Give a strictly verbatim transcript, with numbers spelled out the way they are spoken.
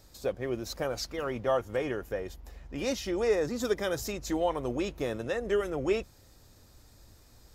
Up here with this kind of scary Darth Vader face. The issue is, these are the kind of seats you want on the weekend, and then during the week,